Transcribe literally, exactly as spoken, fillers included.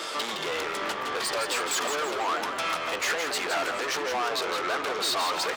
D-Game that starts from square one and trains you how to visualize and remember the songs that